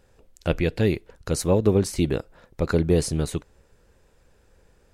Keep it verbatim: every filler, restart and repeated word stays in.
Apie tai, kas valdo valstybę, pakalbėsime su